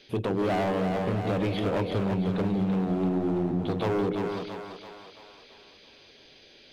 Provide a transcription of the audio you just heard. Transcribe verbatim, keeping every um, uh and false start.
في طبيعة ولا مكان تاريخي أكتر من مكان متطور.